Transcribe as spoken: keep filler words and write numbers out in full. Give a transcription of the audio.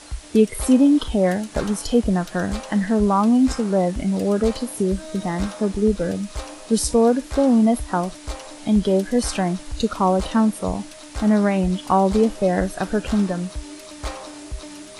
The exceeding care that was taken of her, and her longing to live in order to see again her Bluebird, restored Florina's health, and gave her strength to call a council and arrange all the affairs of her kingdom.